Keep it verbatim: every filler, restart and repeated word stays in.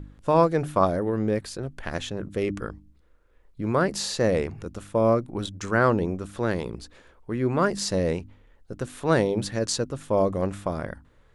Fog and fire were mixed in a passionate vapor. You might say that the fog was drowning the flames, or you might say that the flames had set the fog on fire.